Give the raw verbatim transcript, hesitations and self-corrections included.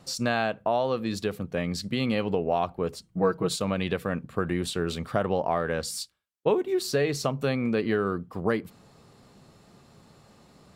S N E T, all of these different things, being able to walk with, work with so many different producers, incredible artists. What would you say something that you're grateful